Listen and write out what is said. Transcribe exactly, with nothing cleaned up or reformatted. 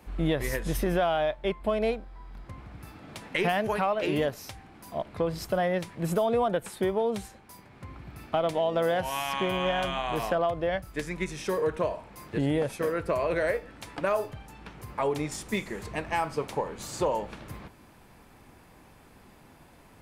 Yes, this is a eight point eight hand collar. Yes, oh, closest to nine. This is the only one that swivels out of all the rest wow. screen we have. They sell out there. Just in case you're short or tall. Just yes. Short or tall. Okay. Now, I would need speakers and amps, of course. So.